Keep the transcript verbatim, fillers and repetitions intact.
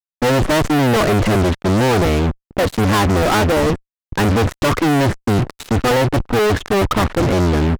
They were certainly not intended for mourning, but she had no others, and with stockingless feet she followed the poor straw coffin inland.